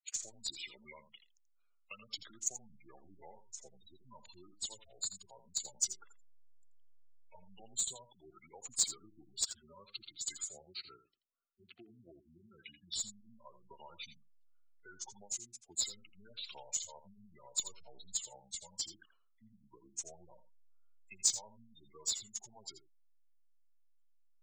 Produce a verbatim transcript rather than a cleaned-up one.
von sicherem Land. Ein Artikel von Diariba vom dritten April zweitausenddreiundzwanzig. Am Donnerstag wurde die offizielle Bundeskriminalstatistik vorgestellt, mit beunruhigenden Ergebnissen in allen Bereichen. elf Komma fünf Prozent mehr Straftaten im Jahr zweitausendzweiundzwanzig gegenüber dem Vorjahr. In Zahlen sind das fünf Komma sechs